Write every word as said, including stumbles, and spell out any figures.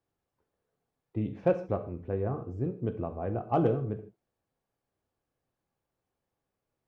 Die Festplattenplayer sind mittlerweile alle mit